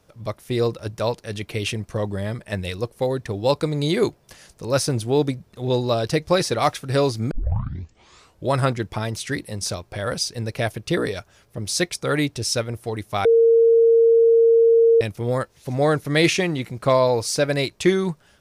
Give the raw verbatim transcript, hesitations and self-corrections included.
Buckfield Adult Education Program, and they look forward to welcoming you. The lessons will be will uh, take place at Oxford Hills, one hundred Pine Street in South Paris, in the cafeteria from six thirty to seven forty-five. And for more for more information, you can call seven eight two,